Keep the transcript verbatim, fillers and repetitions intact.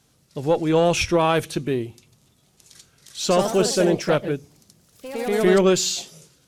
of what we all strive to be. Selfless and intrepid, fearless,